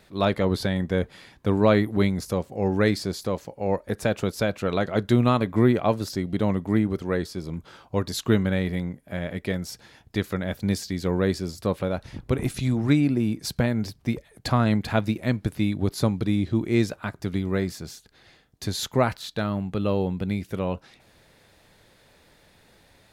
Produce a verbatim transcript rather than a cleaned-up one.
like I was saying, the the right wing stuff or racist stuff or et cetera, et cetera. Like, I do not agree. Obviously, we don't agree with racism or discriminating uh, against different ethnicities or races and stuff like that. But if you really spend the time to have the empathy with somebody who is actively racist, to scratch down below and beneath it all,